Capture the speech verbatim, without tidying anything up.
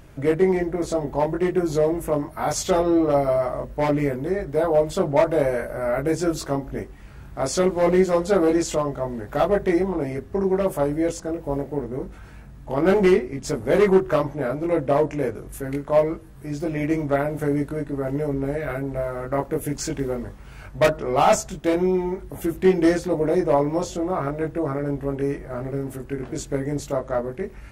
getting into some competitive zone from Astral uh, Poly, and they, they have also bought a uh, adhesives company. Astral Poly is also a very strong company. Kabatti mana eppudu kuda five years kani konakudu. Konandi, it's a very good company. Andulo doubt ledu. Fevicol is the leading brand. Fevikwik ivanni unnai, and uh, Doctor Fixit ivanni. But last ten fifteen days lo kuda it almost you know one hundred to one hundred twenty, one hundred fifty rupees per stock kabatti.